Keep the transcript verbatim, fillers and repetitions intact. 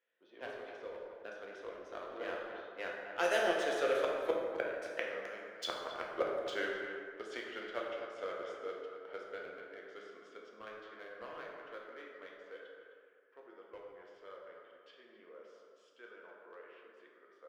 That's what he saw. That's what he saw himself. Yeah, yeah. I then want to sort of put that I'd love to the Secret Intelligence Service that has been in existence since nineteen oh nine, which I believe makes it probably the longest serving, continuous, still in operation secret